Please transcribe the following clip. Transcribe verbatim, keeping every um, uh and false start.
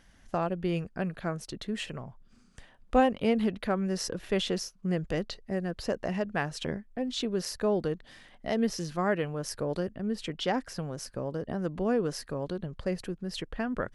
thought of being unconstitutional. But in had come this officious limpet and upset the headmaster, and she was scolded, and Missus Varden was scolded, and Mister Jackson was scolded, and the boy was scolded and placed with Mister Pembroke.